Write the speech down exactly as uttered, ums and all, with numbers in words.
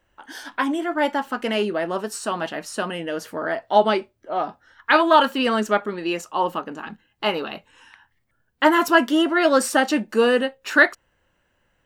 I need to write that fucking A U. I love it so much. I have so many notes for it. All my, uh, I have a lot of feelings about Prometheus all the fucking time. Anyway. And that's why Gabriel is such a good trick.